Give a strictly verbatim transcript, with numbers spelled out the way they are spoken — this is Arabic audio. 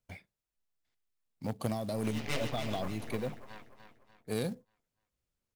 ممكن اقعد اول يومين ثلاثه اعمل عبيط كده. ايه؟